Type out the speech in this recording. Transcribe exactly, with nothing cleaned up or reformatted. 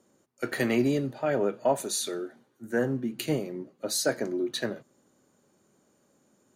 A Canadian pilot officer then became a second lieutenant.